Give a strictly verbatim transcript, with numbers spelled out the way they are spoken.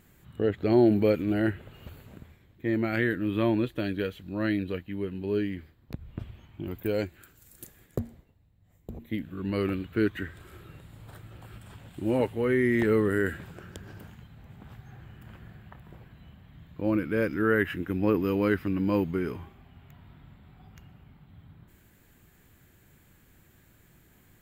Press the on button there. Came out here and it was on. This thing's got some range like you wouldn't believe. Okay. Keep the remote in the picture. Walk way over here. Point it that direction, completely away from the mobile.